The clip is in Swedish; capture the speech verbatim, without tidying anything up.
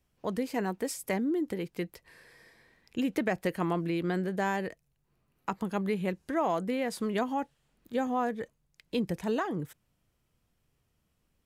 Och det känner jag att det stämmer inte riktigt. Lite bättre kan man bli, men det där att man kan bli helt bra, det är som jag har, jag har inte talang.